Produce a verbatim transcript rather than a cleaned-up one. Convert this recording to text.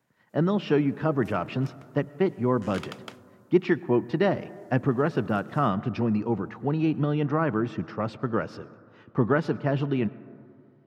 And they'll show you coverage options that fit your budget. Get your quote today at Progressive dot com to join the over twenty-eight million drivers who trust Progressive. Progressive Casualty and